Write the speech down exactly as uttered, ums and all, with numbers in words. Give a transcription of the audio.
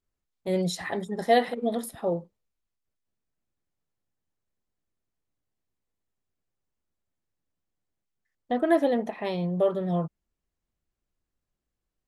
يعني مش مش متخيله الحياه من غير صحاب. احنا كنا في الامتحان برضو النهارده.